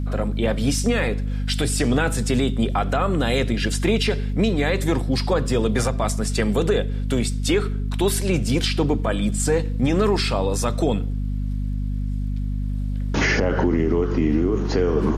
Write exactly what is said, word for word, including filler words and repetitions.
и объясняет, что семнадцатилетний Адам на этой же встрече меняет верхушку отдела безопасности эм вэ дэ, то есть тех, кто следит, чтобы полиция не нарушала закон.